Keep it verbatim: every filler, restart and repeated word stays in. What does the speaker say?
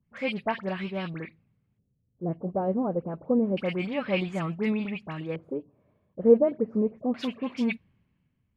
près du parc de la Rivière Bleue. La comparaison avec un premier état des lieux réalisé en deux mille huit par l'I A C révèle que son extension continue